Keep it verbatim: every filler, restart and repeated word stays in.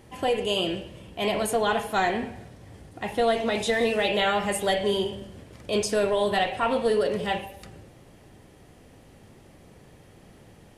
Play the game, and it was a lot of fun. I feel like my journey right now has led me into a role that I probably wouldn't have